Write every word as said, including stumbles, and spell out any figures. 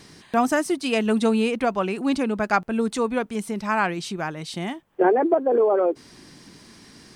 ဒေါက်ဆန်းစုကြည်ရဲ့လုံခြုံရေးအတွက်ပေါ့လေဦးဝင်းထိန်တို့ဘက်ကဘယ်လိုကြိုးပြီးတော့ပြင်ဆင်ထားတာတွေရှိပါလဲရှင်ဒါနဲ့ပတ်သက်လို့ကတော့